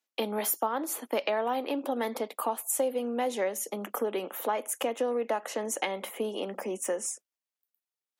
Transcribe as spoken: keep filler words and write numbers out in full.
In response, the airline implemented cost-saving measures, including flight schedule reductions and fee increases.